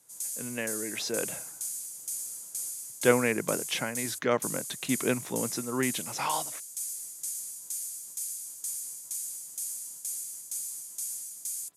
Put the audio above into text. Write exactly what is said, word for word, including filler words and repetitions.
And the narrator said, donated by the Chinese government to keep influence in the region. I was like, oh, the f